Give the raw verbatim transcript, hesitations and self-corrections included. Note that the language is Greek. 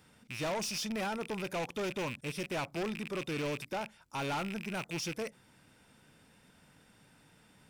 Για όσους είναι άνω των δεκαοκτώ ετών, έχετε απόλυτη προτεραιότητα, αλλά αν δεν την ακούσετε,